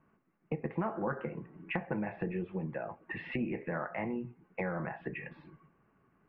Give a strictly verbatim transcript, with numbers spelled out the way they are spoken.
If it's not working, check the Messages window to see if there are any error messages.